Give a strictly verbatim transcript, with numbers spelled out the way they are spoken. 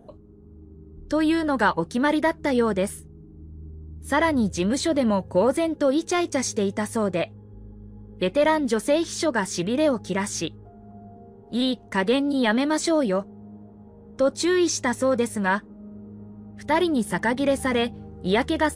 というのがお決まりだったようです。さらに事務所でも公然とイチャイチャしていたそうで、ベテラン女性秘書がしびれを切らし、いい加減にやめましょうよ、と注意したそうですが、二人に逆ギレされ、嫌気が